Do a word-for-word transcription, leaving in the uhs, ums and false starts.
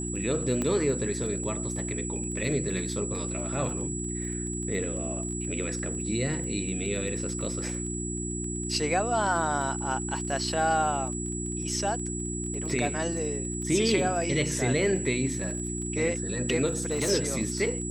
Pues yo de- no digo televisión en mi cuarto hasta que me compré mi televisor cuando trabajaba, ¿no? Pero yo me escabullía y me iba a ver esas cosas. ¿Llegaba a- hasta allá I S A T? Era un Sí, canal de... Sí, sí, llegaba era I S A T. excelente, Isa. Era Qué, excelente. qué No, ¿ya no precio. existe?